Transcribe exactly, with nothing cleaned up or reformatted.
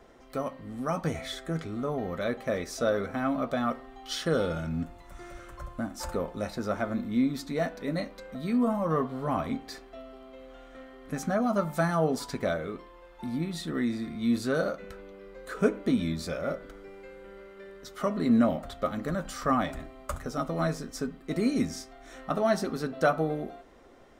got rubbish. Good lord. Okay, so how about churn? That's got letters I haven't used yet in it. You are a right. There's no other vowels to go. User is usurp. Could be usurp. It's probably not, but I'm going to try it because otherwise it's a. It is. Otherwise it was a double